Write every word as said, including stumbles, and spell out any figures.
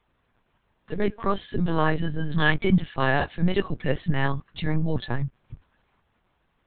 The Red Cross symbolizes as an identifier for medical personnel during wartime.